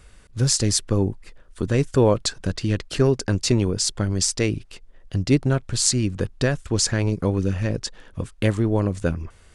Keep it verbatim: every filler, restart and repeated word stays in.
Thus they spoke, for they thought that he had killed Antinous by mistake, and did not perceive that death was hanging over the head of every one of them.